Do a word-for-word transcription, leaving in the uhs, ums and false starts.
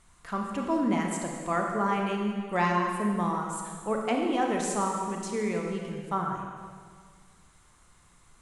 comfortable nest of bark lining, grass, and moss, or any other soft material he can find.